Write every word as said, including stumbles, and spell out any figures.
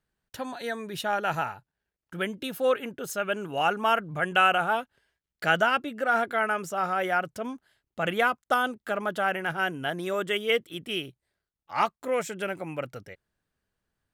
कथम् अयं विशालः ट्वेण्टिफोर् इण्टु सेवेन् वाल्मार्ट् भण्डारः कदापि ग्राहकाणां साहाय्यार्थं पर्याप्तान् कर्मचारिणः न नियोजयेत् इति आक्रोशजनकं वर्तते।